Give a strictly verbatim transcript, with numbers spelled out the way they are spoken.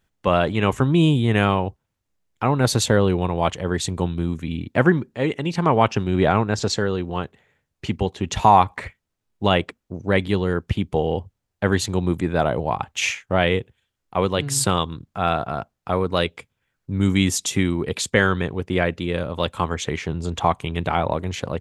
But, you know, for me, you know, I don't necessarily want to watch every single movie. Every anytime I watch a movie, I don't necessarily want people to talk like regular people every single movie that I watch, right? I would like mm-hmm. some uh I would like movies to experiment with the idea of like conversations and talking and dialogue and shit like